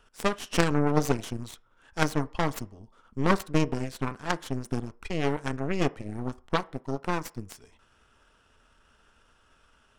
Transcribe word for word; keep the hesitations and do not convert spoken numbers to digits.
Such generalizations as are possible must be based on actions that appear and reappear with practical constancy.